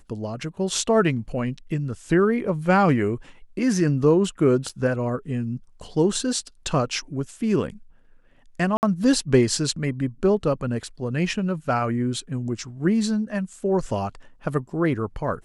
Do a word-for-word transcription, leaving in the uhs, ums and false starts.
The logical starting point in the theory of value is in those goods that are in closest touch with feeling, and on this basis may be built up an explanation of values in which reason and forethought have a greater part.